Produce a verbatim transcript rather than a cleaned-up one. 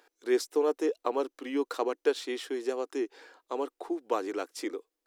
রেস্তোরাঁতে আমার প্রিয় খাবারটা শেষ হয়ে যাওয়াতে আমার খুব বাজে লাগছিল।